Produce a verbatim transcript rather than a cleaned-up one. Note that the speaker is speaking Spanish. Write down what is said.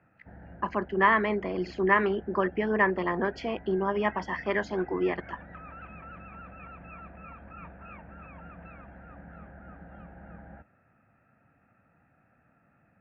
Afortunadamente, el tsunami golpeó durante la noche y no había pasajeros en cubierta.